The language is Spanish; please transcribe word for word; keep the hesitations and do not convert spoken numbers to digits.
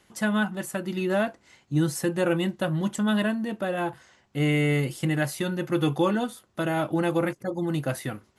mucha más versatilidad y un set de herramientas mucho más grande para eh, generación de protocolos para una correcta comunicación.